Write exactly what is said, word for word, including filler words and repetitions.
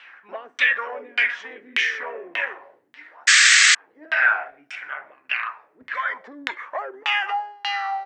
Macedonia Chevy Show. Yeah, we're going to Armada!